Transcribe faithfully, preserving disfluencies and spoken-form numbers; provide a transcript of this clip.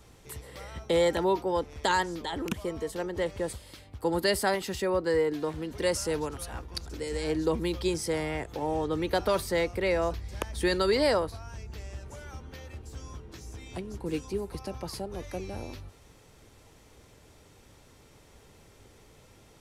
Eh, tampoco como tan, tan urgente. Solamente es que, como ustedes saben, yo llevo desde el dos mil trece, bueno, o sea, desde el dos mil quince o dos mil catorce, creo, subiendo videos. Hay un colectivo que está pasando acá al lado.